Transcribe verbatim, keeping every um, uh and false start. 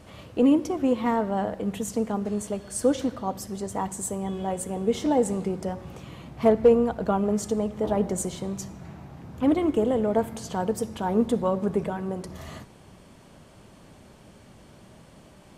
In India, we have uh, interesting companies like Social Corps, which is accessing, analyzing and visualizing data, helping governments to make the right decisions. Even in Kerala, a lot of startups are trying to work with the government.